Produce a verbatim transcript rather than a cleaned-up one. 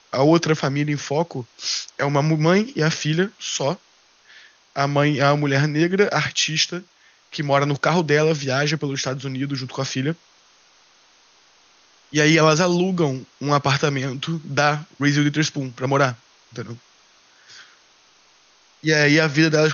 A outra família em foco é uma mãe e a filha só. A mãe é uma mulher negra, artista, que mora no carro dela, viaja pelos Estados Unidos junto com a filha. E aí elas alugam um apartamento da Reese Witherspoon pra morar, entendeu? E aí a vida delas